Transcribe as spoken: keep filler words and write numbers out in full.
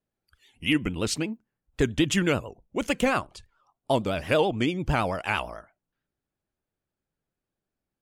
You've been listening to Did You Know with the Count on the Hell Ming Power Hour.